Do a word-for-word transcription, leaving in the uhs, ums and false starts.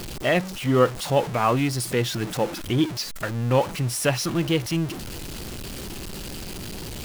if your top values, especially the top eight, are not consistently getting